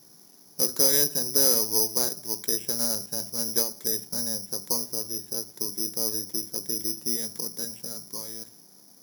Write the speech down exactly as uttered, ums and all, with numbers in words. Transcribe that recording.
A career centre will provide vocational assessment, job placement and support services to people with disability and potential employers.